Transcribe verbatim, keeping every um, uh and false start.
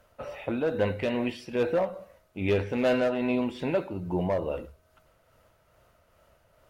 Teḥla-d amkan wis tlata gar tmanaɣin yumsen akk deg umaḍal.